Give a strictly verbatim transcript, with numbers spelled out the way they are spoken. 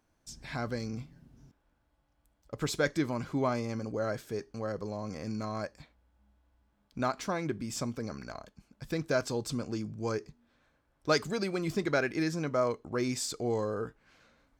having a perspective on who I am and where I fit and where I belong, and not not trying to be something I'm not. I think that's ultimately what, like, really, when you think about it, it isn't about race or